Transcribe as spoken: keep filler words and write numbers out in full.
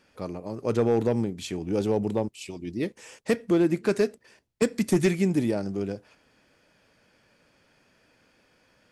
bakarlar. Acaba oradan mı bir şey oluyor? Acaba buradan bir şey oluyor diye. Hep böyle dikkat et. Hep bir tedirgindir yani böyle.